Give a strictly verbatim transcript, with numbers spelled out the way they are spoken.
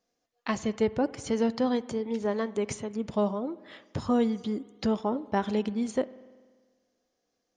À cette époque, ces auteurs étaient mis à l'index librorum prohibitorum par l'Église.